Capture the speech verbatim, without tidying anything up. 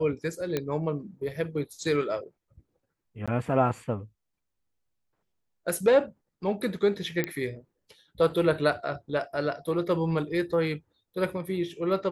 حاول تسأل لأن هم بيحبوا يتسألوا الأول. يعني اسال على السبب. أسباب ممكن تكون أنت شاكك فيها، تقعد تقول لك لا لا لا، تقول له طب أمال إيه؟ طيب تقول لك مفيش، قول له طب